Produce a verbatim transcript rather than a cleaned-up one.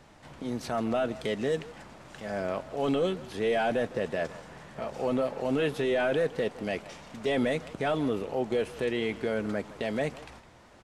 insanlar gelir, onu ziyaret eder. Onu, onu ziyaret etmek demek, yalnız o gösteriyi görmek demek